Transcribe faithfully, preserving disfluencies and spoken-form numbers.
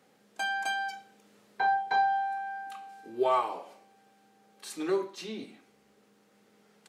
Wow, it's the note G.